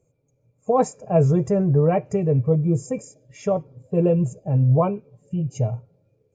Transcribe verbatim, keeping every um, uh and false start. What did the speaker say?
Faust has written, directed and produced six short films and one feature.